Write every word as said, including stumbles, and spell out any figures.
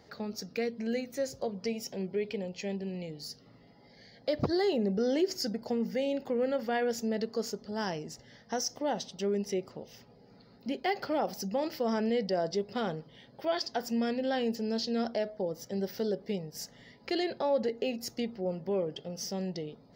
Come to get the latest updates and breaking and trending news. A plane believed to be conveying coronavirus medical supplies has crashed during takeoff. The aircraft, bound for Haneda, Japan, crashed at Manila International Airport in the Philippines, killing all the eight people on board on Sunday.